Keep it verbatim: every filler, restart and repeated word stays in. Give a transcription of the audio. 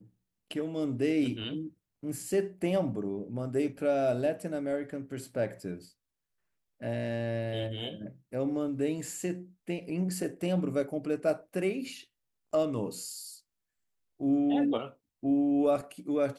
que eu mandei Uhum. em, em setembro, mandei para Latin American Perspectives. É, Uhum. eu mandei em, seten- em setembro, vai completar três anos. É O, agora. o, arqui- o